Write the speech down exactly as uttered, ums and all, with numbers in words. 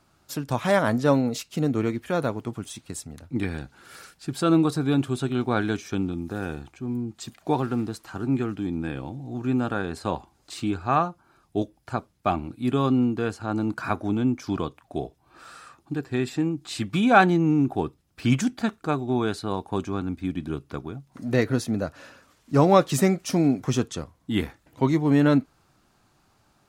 더 하향 안정시키는 노력이 필요하다고도 볼 수 있겠습니다. 예, 집 사는 것에 대한 조사 결과 알려주셨는데 좀 집과 관련돼서 다른 결도 있네요. 우리나라에서 지하, 옥탑방 이런 데 사는 가구는 줄었고 근데 대신 집이 아닌 곳, 비주택 가구에서 거주하는 비율이 늘었다고요? 네, 그렇습니다. 영화 기생충 보셨죠? 예. 거기 보면은